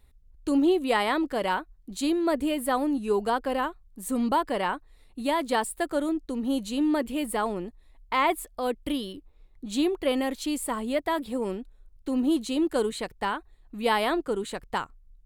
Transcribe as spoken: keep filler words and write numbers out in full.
तुम्ही व्यायाम करा, जिममध्ये जाऊन योगा करा, झुंबा करा, या जास्तकरून तुम्ही जिममध्ये जाऊन ॲज अ ट्री, जिम ट्रेनरची साह्यता घेऊन तुम्ही जिम करू शकता, व्यायाम करू शकता.